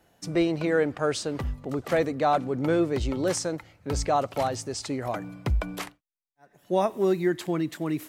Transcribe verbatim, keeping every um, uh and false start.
being here in person, but we pray that God would move as you listen and as God applies this to your heart. What will your twenty twenty-four